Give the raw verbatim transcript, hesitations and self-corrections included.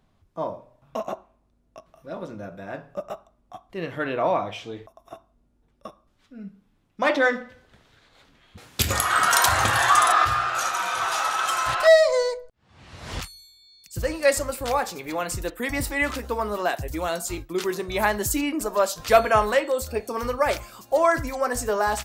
Oh. That wasn't that bad. Didn't hurt at all, actually. Hmm. My turn! So thank you guys so much for watching. If you want to see the previous video, click the one on the left. If you want to see bloopers and behind the scenes of us jumping on Legos, click the one on the right. Or if you want to see the last